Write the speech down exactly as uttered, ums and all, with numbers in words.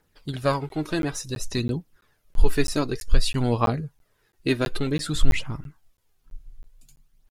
Il va rencontrer Mercedes Teno, professeur d'expression orale, et va tomber sous son charme.